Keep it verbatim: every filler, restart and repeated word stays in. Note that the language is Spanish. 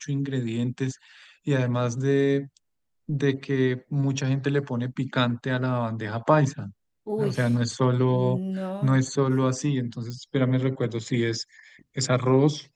ocho ingredientes y además de, de que mucha gente le pone picante a la bandeja paisa. O Uy, sea, no es solo, no no. es solo así. Entonces, espérame, recuerdo, sí, es, es arroz,